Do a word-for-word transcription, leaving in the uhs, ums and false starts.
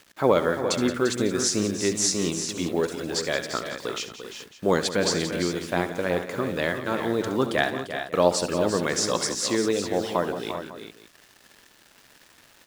However, to me personally, the scene did seem to be worth undisguised contemplation, more especially in view of the fact that I had come there not only to look at, but also to number myself sincerely and wholeheartedly.